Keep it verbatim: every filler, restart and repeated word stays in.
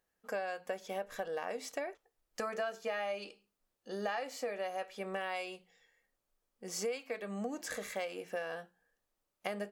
uh, dat je hebt geluisterd. Doordat jij luisterde heb je mij zeker de moed gegeven en de